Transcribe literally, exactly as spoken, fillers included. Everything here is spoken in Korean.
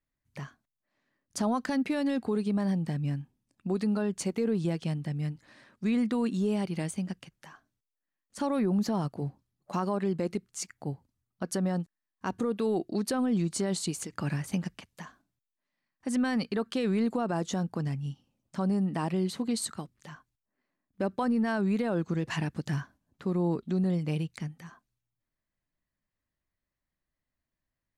정확한 표현을 고르기만 한다면, 모든 걸 제대로 이야기한다면 윌도 이해하리라 생각했다. 서로 용서하고 과거를 매듭짓고 어쩌면 앞으로도 우정을 유지할 수 있을 거라 생각했다. 하지만 이렇게 윌과 마주 앉고 나니 더는 나를 속일 수가 없다. 몇 번이나 윌의 얼굴을 바라보다 도로 눈을 내리깐다.